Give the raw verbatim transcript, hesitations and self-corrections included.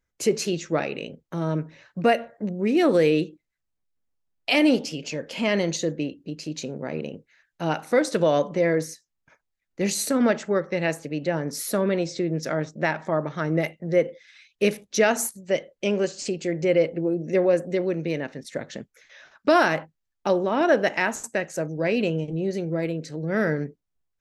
to teach writing. Um, but really, any teacher can and should be, be teaching writing. Uh, first of all, there's there's so much work that has to be done. So many students are that far behind that that if just the English teacher did it, there was there wouldn't be enough instruction. But a lot of the aspects of writing and using writing to learn